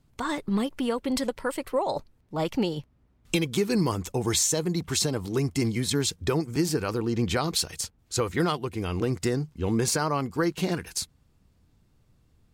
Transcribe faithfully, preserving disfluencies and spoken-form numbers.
but might be open to the perfect role, like me. In a given month, over seventy percent of LinkedIn users don't visit other leading job sites. So if you're not looking on LinkedIn, you'll miss out on great candidates